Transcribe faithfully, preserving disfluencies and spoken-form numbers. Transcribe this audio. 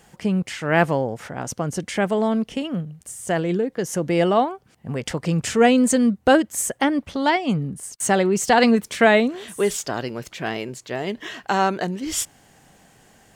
Talking travel for our sponsor Travel on King. Sally Lucas will be along. And we're talking trains and boats and planes. Sally, we're starting with trains? We're starting with trains, Jane. Um, and this